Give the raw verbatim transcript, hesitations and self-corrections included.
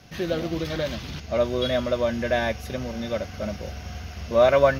അവിടെ വീണ് നമ്മുടെ വണ്ടിയുടെ ആക്സിൽ മുറിഞ്ഞ് കിടക്കുകയാണ് ഇപ്പോൾ. വേറെ വണ്ടി